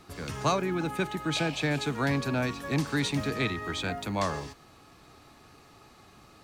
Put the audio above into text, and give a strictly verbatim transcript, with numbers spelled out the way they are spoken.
Good. Cloudy with a fifty percent chance of rain tonight, increasing to eighty percent tomorrow.